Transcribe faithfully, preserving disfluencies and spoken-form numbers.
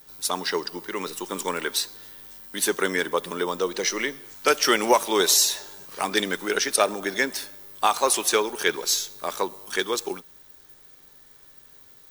სამუშაო ჯგუფი, რომელსაც უხელმძღვანელებს ვიცე-პრემიერი ბატონ ლევან დავითაშვილი და ჩვენ უახლოეს რამდენიმე კვირაში წარმოგიდგენთ ახალ სოციალურ ხედვას, ახალ ხედვას